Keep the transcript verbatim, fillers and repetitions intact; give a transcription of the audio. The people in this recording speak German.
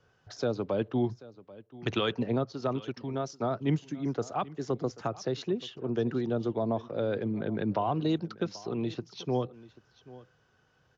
Ja, sobald du mit Leuten enger zusammen zu tun hast, na, nimmst du ihm das ab, ist er das tatsächlich? Und wenn du ihn dann sogar noch äh, im, im, im wahren Leben triffst und nicht jetzt nur